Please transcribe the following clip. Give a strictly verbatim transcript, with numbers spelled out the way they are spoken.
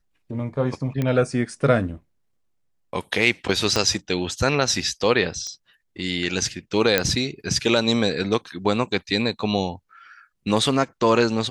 Yo nunca he visto un final así extraño. Ok, pues o sea, si te gustan las historias y la escritura y así, es que el anime es lo que- bueno que tiene, como no son actores, no